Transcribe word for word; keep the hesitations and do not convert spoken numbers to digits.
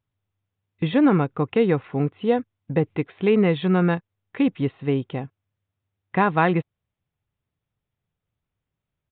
Žinoma, kokia jo funkcija, bet tiksliai nežinome, kaip jis veikia. Ką valgys